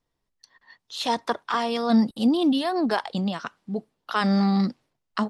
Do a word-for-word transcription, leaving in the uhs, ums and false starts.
Shutter Island ini dia nggak ini ya Kak, bukan aku